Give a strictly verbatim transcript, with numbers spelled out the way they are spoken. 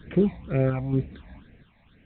Cool. Um,